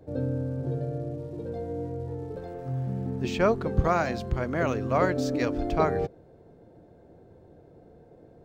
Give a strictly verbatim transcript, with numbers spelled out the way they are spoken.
The show comprised primarily large-scale photography.